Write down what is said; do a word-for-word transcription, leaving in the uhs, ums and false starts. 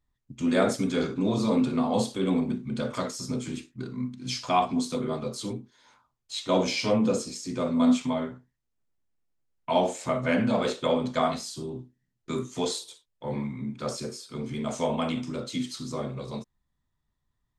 Du lernst mit der Hypnose und in der Ausbildung und mit, mit der Praxis natürlich, ähm, Sprachmuster gehören dazu. Ich glaube schon, dass ich sie dann manchmal auch verwende, aber ich glaube gar nicht so bewusst, um das jetzt irgendwie in der Form manipulativ zu sein oder sonst.